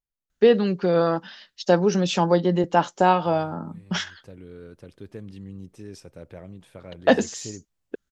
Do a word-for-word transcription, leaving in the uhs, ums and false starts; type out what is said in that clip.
Donc, euh, je t'avoue, je me suis envoyé des tartares. euh, Ouais, t'as le, t'as le totem d'immunité, ça t'a permis de faire les excès